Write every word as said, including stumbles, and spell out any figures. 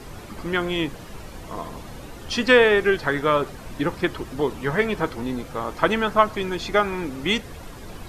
분명히 어, 취재를 자기가 이렇게 도, 뭐 여행이 다 돈이니까 다니면서 할 수 있는 시간 및